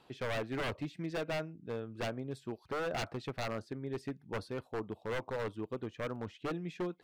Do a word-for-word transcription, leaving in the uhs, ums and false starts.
کشاورزی رو آتیش میزدن، زمین سوخته، ارتش فرانسه میرسید واسه خورد و خوراک و آذوقه دچار مشکل میشد